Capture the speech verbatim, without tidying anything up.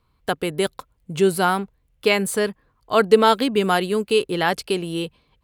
تپ دق، جذام، کینسر اور دماغی بیماریوں کے علاج کے لیے